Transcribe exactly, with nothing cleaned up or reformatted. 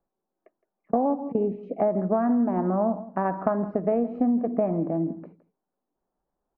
Four fish and one mammal are conservation dependent.